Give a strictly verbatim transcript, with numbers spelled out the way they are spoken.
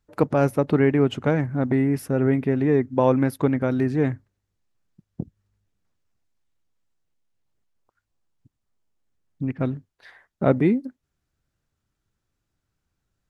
आपका पास्ता तो रेडी हो चुका है। अभी सर्विंग के लिए एक बाउल में इसको निकाल लीजिए। निकाल। अभी